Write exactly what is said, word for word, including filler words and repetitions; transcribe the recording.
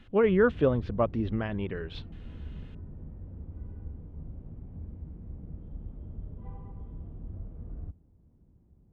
What are your feelings about these man-eaters?